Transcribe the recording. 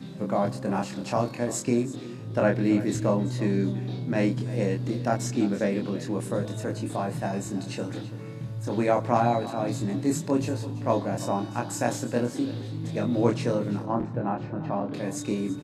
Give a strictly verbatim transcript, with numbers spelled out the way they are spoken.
regard to the National Childcare Scheme that I believe is going to make uh, that scheme available to a further thirty-five thousand children. So we are prioritising in this budget progress on accessibility to get more children onto the National Childcare Scheme.